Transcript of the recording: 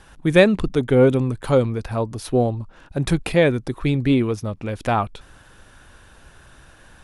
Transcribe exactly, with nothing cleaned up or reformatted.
We then put the gourd on the comb that held the swarm, and took care that the queen bee was not left out.